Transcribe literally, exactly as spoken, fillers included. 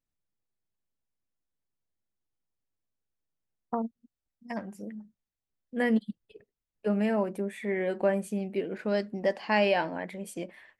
哦，这样子。那你有没有就是关心，比如说你的太阳啊这些？